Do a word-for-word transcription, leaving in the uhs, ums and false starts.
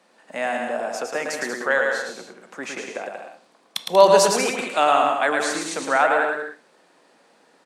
And uh, so thanks for your prayers. Appreciate that. Well, this week um, I received some rather